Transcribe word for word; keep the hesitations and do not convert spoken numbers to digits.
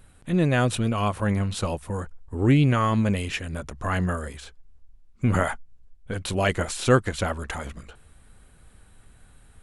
an announcement offering himself for re-nomination at the primaries. It's like a circus advertisement.